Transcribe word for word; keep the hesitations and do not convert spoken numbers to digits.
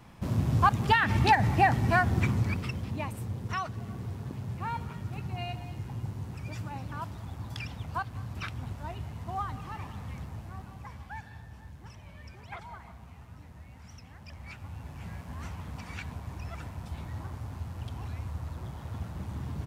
Up, down, here, here, here. Yes, out. Hop, big, big. This way, hop. Hop, right, go on, tunnel.